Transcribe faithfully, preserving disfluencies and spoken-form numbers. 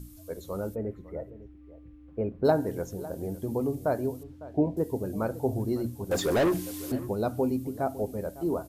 personas beneficiarias. El plan de reasentamiento involuntario cumple con el marco jurídico nacional y con la política operativa